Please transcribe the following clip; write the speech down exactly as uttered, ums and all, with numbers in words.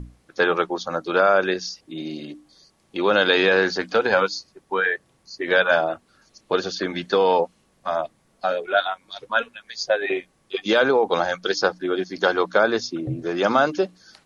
Secretario de Recursos Naturales y, y bueno, la idea del sector es a ver si se puede llegar a, por eso se invitó a, a, hablar, a armar una mesa de, de diálogo con las empresas frigoríficas locales y de Diamante